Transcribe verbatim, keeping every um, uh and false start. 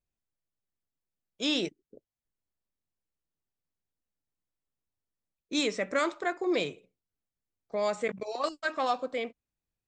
Isso, isso, é pronto para comer. Com a cebola, coloca o tempero